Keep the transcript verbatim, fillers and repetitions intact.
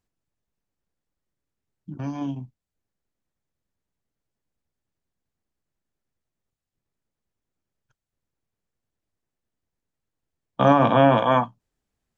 مم. اه اه اه